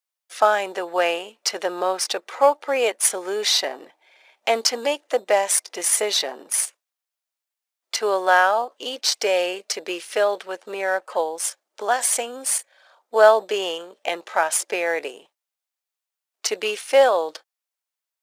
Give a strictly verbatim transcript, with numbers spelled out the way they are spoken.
find the way to the most appropriate solution, and to make the best decisions. To allow each day to be filled with miracles, blessings, well-being, and prosperity. To be filled